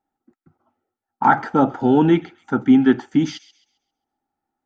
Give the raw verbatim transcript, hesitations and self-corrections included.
Aquaponik verbindet Fisch